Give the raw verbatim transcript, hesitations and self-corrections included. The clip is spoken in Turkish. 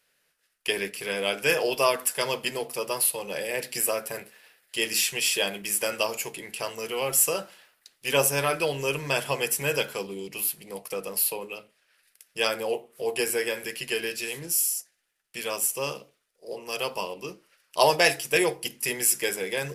gerekir herhalde. O da artık ama bir noktadan sonra eğer ki zaten gelişmiş yani bizden daha çok imkanları varsa biraz herhalde onların merhametine de kalıyoruz bir noktadan sonra. Yani o, o gezegendeki geleceğimiz biraz da onlara bağlı. Ama belki de yok gittiğimiz gezegen